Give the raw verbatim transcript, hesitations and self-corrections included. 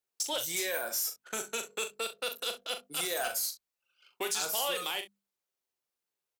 slips. Yes. Yes. Which is I probably slipped. my